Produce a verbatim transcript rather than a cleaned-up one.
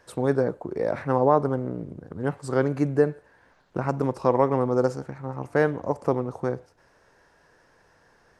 اسمه ايه ده، كو- احنا مع بعض من من واحنا صغيرين جدا لحد ما اتخرجنا من المدرسة، فاحنا حرفيا اكتر من اخوات.